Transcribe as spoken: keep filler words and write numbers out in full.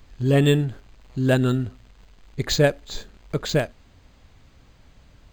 Lenin, Lennon, accept, accept.